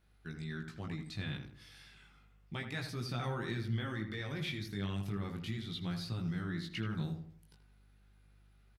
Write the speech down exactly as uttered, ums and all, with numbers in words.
in the year twenty ten. My guest this hour is Mary Bailey. She's the author of Jesus, My Son, Mary's Journal.